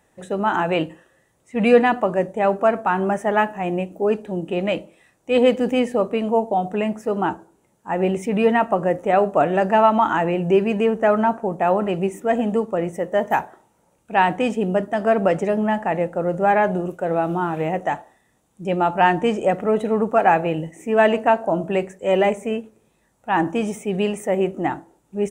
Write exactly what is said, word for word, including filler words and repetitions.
માં આવેલ સીડીઓના પગથિયા ઉપર પાન મસાલા ખાઈને કોઈ થૂંકે નહીં તે હેતુથી શોપિંગો કોમ્પ્લેક્સોમાં આવેલ સીડીઓના પગથિયા ઉપર લગાવવામાં આવેલ દેવી દેવતાઓના ફોટાઓને વિશ્વ હિન્દુ પરિષદ તથા પ્રાંતિજ હિંમતનગર બજરંગના કાર્યકરો દ્વારા દૂર કરવામાં આવ્યા હતા, જેમાં પ્રાંતિજ એપ્રોચ રોડ ઉપર આવેલ Shivalika complex, LIC, Prantij civil સહિતના